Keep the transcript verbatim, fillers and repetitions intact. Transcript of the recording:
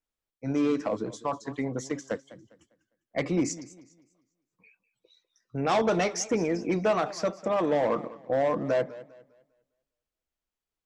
in the eighth house. It's not sitting in the sixth actually, at least. Now the next thing is, if the nakshatra lord or that